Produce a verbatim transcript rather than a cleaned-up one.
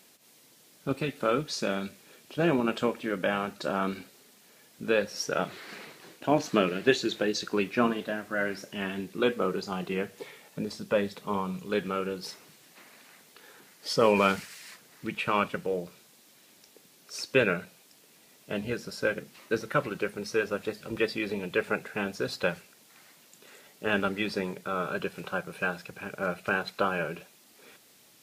Okay folks, uh, today I want to talk to you about um, this uh, pulse motor. This is basically Johnny Davro's and Leadmotor's idea, and this is based on Leadmotor's solar rechargeable spinner. And here's the circuit. There's a couple of differences. I've just, I'm just using a different transistor, and I'm using uh, a different type of fast, uh, fast diode.